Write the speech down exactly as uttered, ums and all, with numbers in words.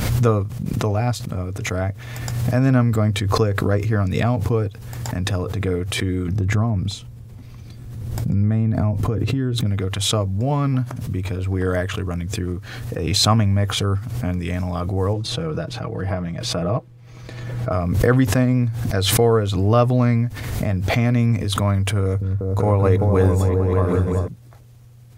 the the last note of the track, and then I'm going to click right here on the output and tell it to go to the drums. Main output here is going to go to sub one because we are actually running through a summing mixer in the analog world, so that's how we're having it set up. Um, everything as far as leveling and panning is going to correlate with, with